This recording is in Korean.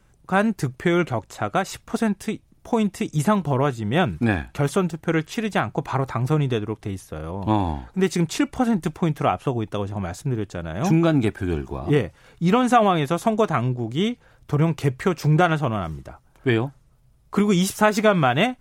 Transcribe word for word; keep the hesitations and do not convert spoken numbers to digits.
간 득표율 격차가 십 퍼센트 포인트 이상 벌어지면 네. 결선 투표를 치르지 않고 바로 당선이 되도록 돼 있어요. 어. 근데 지금 칠 퍼센트 포인트로 앞서고 있다고 제가 말씀드렸잖아요. 중간 개표 결과. 예. 이런 상황에서 선거 당국이 돌연 개표 중단을 선언합니다. 왜요? 그리고 이십사 시간 만에